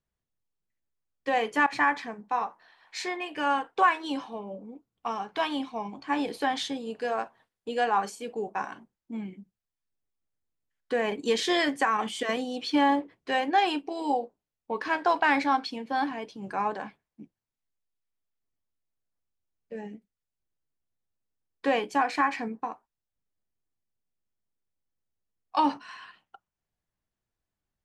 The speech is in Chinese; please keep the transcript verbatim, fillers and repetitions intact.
对，叫《沙尘暴》，是那个段奕宏，呃，段奕宏他也算是一个一个老戏骨吧，嗯。对，也是讲悬疑片。对，那一部我看豆瓣上评分还挺高的。对对，叫《沙尘暴》。哦，